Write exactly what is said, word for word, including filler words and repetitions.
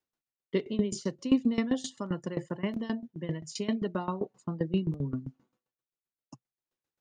De inisjatyfnimmers fan it referindum binne tsjin de bou fan de wynmûnen.